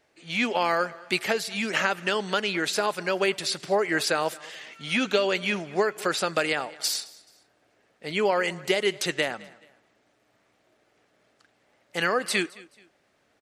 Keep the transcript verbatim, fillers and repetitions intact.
You are, because you have no money yourself and no way to support yourself, you go and you work for somebody else. And you are indebted to them. And in order to